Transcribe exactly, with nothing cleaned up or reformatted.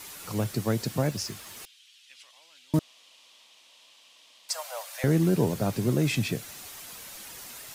collective right to privacy. And for all I know, still know very little about the relationship.